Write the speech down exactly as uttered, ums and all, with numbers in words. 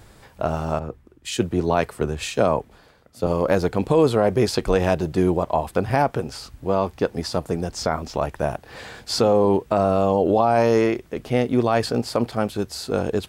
uh, should be like for this show. So as a composer, I basically had to do what often happens. Well, get me something that sounds like that. So uh, why can't you license? Sometimes it's, uh, it's